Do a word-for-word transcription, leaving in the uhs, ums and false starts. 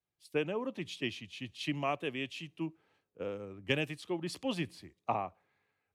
jste neurotičtější, či čím máte větší tu e, genetickou dispozici. A